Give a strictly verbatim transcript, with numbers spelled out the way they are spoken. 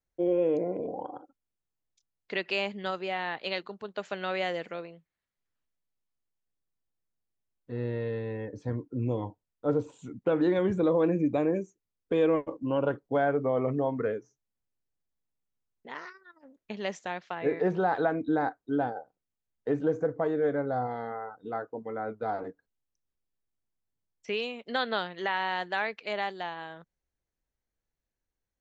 Oh, Creo que es novia, en algún punto fue novia de Robin. eh, se- no. O sea, s- también he visto Los Jóvenes Titanes, pero no recuerdo los nombres. Ah, es la E- Starfire. Es la, la, la, la, es Lester Fire era la, la, como la Dark. ¿Sí? No, no, la Dark era la,